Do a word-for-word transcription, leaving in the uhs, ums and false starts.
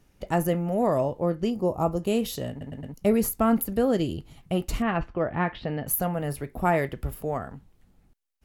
as a moral or legal obligation, a responsibility, a task or action that someone is required to perform.